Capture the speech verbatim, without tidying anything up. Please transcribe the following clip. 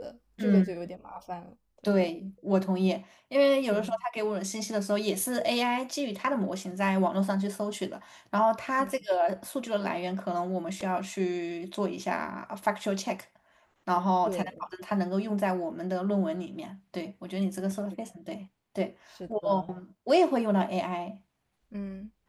的，这个就有点麻烦了。嗯、对，我同意，因为有的时候他给我的信息的时候，也是 A I 基于它的模型在网络上去搜取的，然后它这个数据的来源，可能我们需要去做一下 factual check，然后才能保证它能够用在我们的论文里面。对，我觉得你这个说的非常对。对，我我也会用到 A I。嗯。